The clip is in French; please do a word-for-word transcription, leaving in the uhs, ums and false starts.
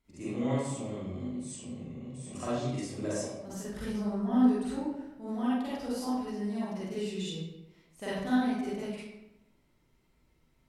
Les témoins sont, sont, sont tragiques et sont glaçants. Dans cette prison, loin de tout, au moins quatre cents prisonniers ont été jugés. Certains étaient accusés.